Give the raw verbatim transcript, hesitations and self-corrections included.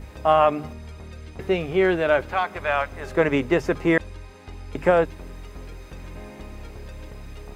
Um, the thing here that I've talked about is going to be disappeared because